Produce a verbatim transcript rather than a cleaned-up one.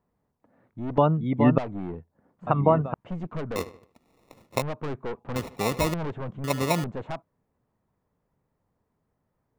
이 번 일 박 이 일, 삼 번 피지컬 백. 정답 보내시고 짧은 거 오십 원, 긴 거 백 원, 문자 샵